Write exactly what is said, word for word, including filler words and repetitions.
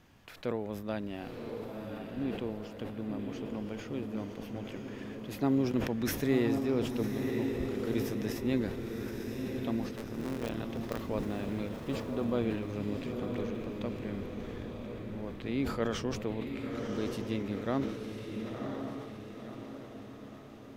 второго здания. Ну и то уж так думаю, может одно большое сделаем, посмотрим. То есть нам нужно побыстрее сделать, чтобы, ну, как говорится, до снега. Потому что, ну, реально там прохладная. Мы печку добавили уже внутри, там тоже подтапливаем. Вот. И хорошо, что вот как бы эти деньги грант